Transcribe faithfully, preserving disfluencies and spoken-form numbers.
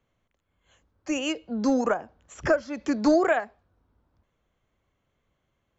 ты дура скажи ты дура